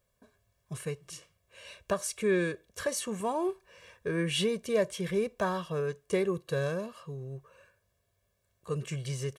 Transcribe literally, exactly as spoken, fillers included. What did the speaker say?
en fait. Parce que très souvent, euh, j'ai été attirée par euh, tel auteur, ou, comme tu le disais